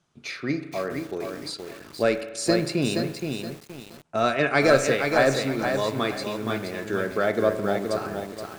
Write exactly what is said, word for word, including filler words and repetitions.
treat our employees. Like Centene, like Centene. Uh, and I gotta uh, say, I, gotta I absolutely say, I love my team and my manager. I brag about them all the time.